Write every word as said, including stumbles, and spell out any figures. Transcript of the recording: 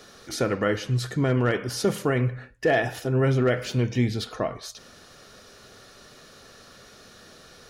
celebrations commemorate the suffering, death, and resurrection of Jesus Christ.